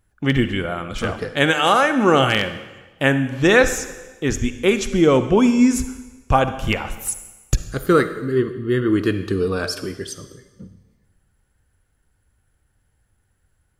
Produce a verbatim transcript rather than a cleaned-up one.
We do do that on the show. Okay. And I'm Ryan, and this is the H B O Boys Podcast. I feel like maybe maybe we didn't do it last week or something.